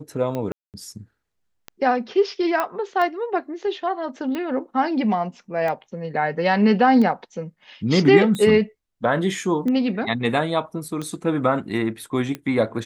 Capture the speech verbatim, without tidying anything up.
travma bırakmışsın. Ya keşke yapmasaydım ama bak mesela şu an hatırlıyorum hangi mantıkla yaptın İlayda? Yani neden yaptın? Ne biliyor İşte musun? e, Bence şu, ne gibi? yani neden yaptığın sorusu tabii ben e, psikolojik bir yaklaşım